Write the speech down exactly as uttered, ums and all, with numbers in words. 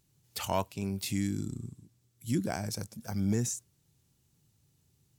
talking to you guys. I, I missed